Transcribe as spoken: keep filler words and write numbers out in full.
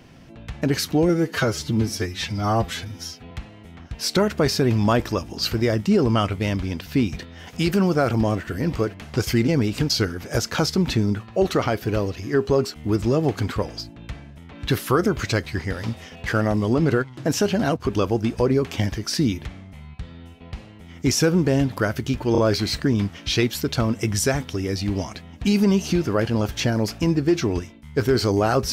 and explore the customization options. Start by setting mic levels for the ideal amount of ambient feed. Even without a monitor input, the three D M E can serve as custom-tuned, ultra-high fidelity earplugs with level controls. To further protect your hearing, turn on the limiter and set an output level the audio can't exceed. A seven band graphic equalizer screen shapes the tone exactly as you want. Even E Q the right and left channels individually. If there's a loud